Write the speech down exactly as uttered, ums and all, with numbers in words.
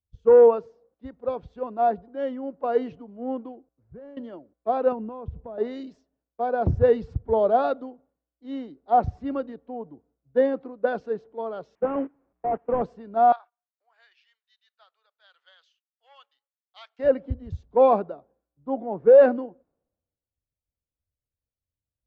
pessoas, que profissionais de nenhum país do mundo venham para o nosso país para ser explorado e, acima de tudo, dentro dessa exploração, patrocinar um regime de ditadura perverso, onde aquele que discorda do governo